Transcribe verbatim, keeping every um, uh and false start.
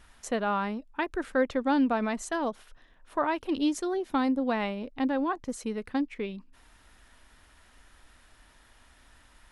said I. "I prefer to run by myself, for I can easily find the way, and I want to see the country."